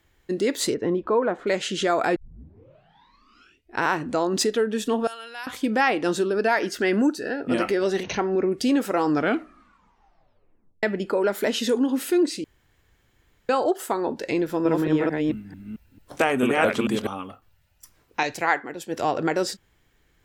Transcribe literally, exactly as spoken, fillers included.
een dip zit en die colaflesjes jou uit... Ja, dan zit er dus nog wel een laagje bij. Dan zullen we daar iets mee moeten. Want ja. ik wil wel zeggen, ik ga mijn routine veranderen. Hebben die colaflesjes ook nog een functie? Wel opvangen op de een of andere of manier. Kan je... Tijdelijk uit het dip halen. Uiteraard, maar dat is met alle... Maar dat is